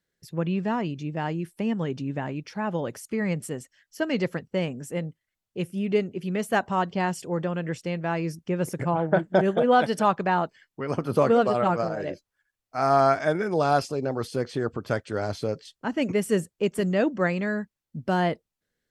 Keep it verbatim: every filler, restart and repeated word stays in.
So what do you value? Do you value family? Do you value travel, experiences? So many different things. And if you didn't, if you missed that podcast or don't understand values, give us a call. We, we love to talk about. We love to talk we love about, to talk about it. Uh, and then lastly, number six here, protect your assets. I think this is, it's a no brainer, but